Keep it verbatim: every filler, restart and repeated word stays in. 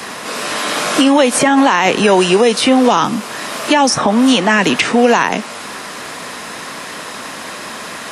因为将来有一位君王要从你那里出来，